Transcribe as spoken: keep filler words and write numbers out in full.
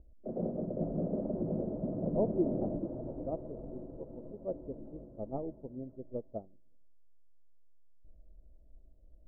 Ogień natychmiast zaczął szybko posuwać się wzdłuż kanału pomiędzy klocami.